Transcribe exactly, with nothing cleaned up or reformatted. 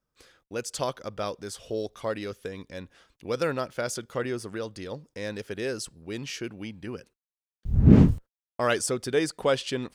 Let's talk about this whole cardio thing and whether or not fasted cardio is a real deal, and if it is, when should we do it? All right, so today's question